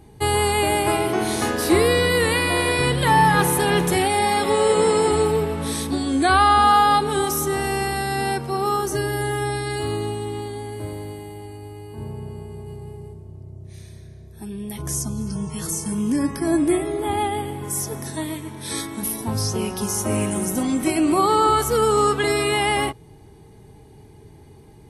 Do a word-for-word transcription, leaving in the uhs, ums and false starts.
Tu es la seule terre où mon âme s'est posée. Un accent dont personne ne connaît les secrets, un français qui s'élance dans des mots oubliés.